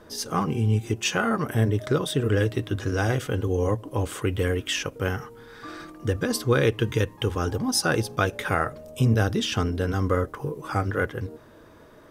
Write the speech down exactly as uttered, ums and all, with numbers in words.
Its own unique charm and is closely related to the life and work of Frédéric Chopin. The best way to get to Valldemossa is by car. In addition, the number two hundred